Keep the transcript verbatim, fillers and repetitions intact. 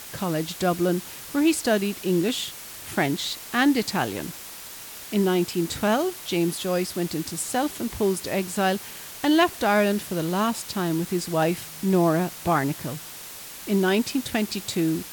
College Dublin, where he studied English, French and Italian. In nineteen twelve, James Joyce went into self-imposed exile and left Ireland for the last time with his wife, Nora Barnacle. In nineteen twenty-two,